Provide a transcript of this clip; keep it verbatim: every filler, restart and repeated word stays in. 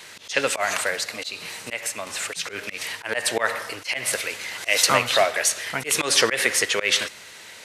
to the Foreign Affairs Committee next month for scrutiny, and let's work intensively uh, to make progress. This most horrific situation